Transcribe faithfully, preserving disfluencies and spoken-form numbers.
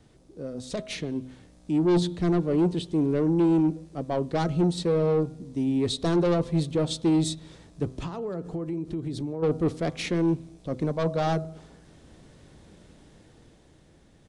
uh, section, it was kind of an interesting learning about God himself, the standard of his justice, the power according to his moral perfection, talking about God.